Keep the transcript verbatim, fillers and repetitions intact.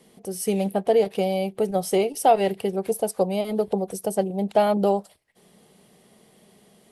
Entonces sí me encantaría que, pues no sé, saber qué es lo que estás comiendo, cómo te estás alimentando.